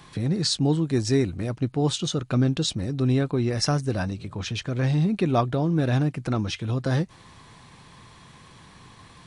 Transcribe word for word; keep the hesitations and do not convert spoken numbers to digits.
यानी इस मौजू के जेल में अपनी पोस्ट्स और कमेंट्स में दुनिया को ये एहसास दिलाने की कोशिश कर रहे हैं कि लॉकडाउन में रहना कितना मुश्किल होता है।